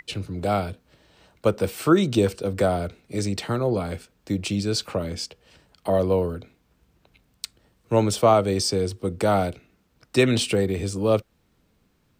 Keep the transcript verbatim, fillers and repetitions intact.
from God. But the free gift of God is eternal life through Jesus Christ, our Lord. Romans five eight says, but God demonstrated his love